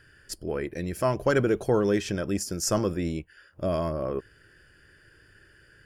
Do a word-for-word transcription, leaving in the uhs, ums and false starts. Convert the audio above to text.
exploit. And you found quite a bit of correlation, at least in some of the uh,